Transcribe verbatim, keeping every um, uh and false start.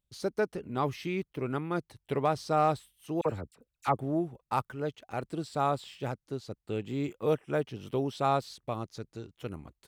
ستتھ ،نوَ ترُنمتھ، تُرٛواہ ساس ژور ہتھ اکوُہ، اکھ لچھ ارتٕرہ ساس شےٚ ہتھ تہٕ ستتأجی، أٹھ لچھ زٕتووُہ ساس پانژھ ہتھ تہٕ ژُنمتھ۔